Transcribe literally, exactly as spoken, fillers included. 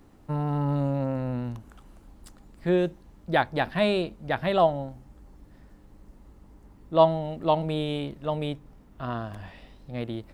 อืมคืออยากอยากให้อยากให้ลองลองลองมีลองมีอ่ายังไงดี